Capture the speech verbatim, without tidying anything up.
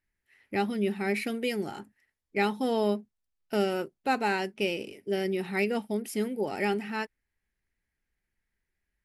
然后女孩生病了，然后呃，爸爸给了女孩一个红苹果，让她